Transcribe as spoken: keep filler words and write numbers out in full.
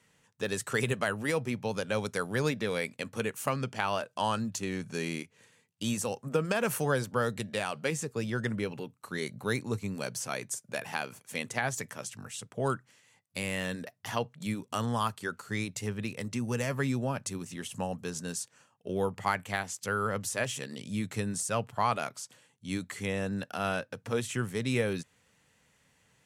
that is created by real people that know what they're really doing and put it from the palette onto the easel. The metaphor is broken down. Basically, you're going to be able to create great-looking websites that have fantastic customer support and help you unlock your creativity and do whatever you want to with your small business or podcaster obsession. You can sell products. You can uh, post your videos.